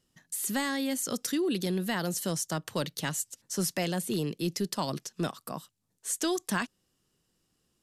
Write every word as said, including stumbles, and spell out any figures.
Sveriges och troligen världens första podcast som spelas in i totalt mörker. Stort tack!